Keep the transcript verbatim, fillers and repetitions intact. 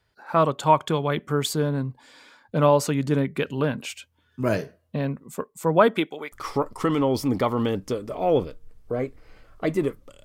how to talk to a white person, and and also you didn't get lynched. Right. And for, for white people, we... Cr- criminals in the government, uh, all of it, right? I did a,